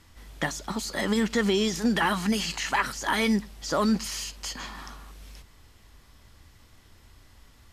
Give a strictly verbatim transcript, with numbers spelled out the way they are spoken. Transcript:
Das auserwählte Wesen darf nicht schwach sein, sonst...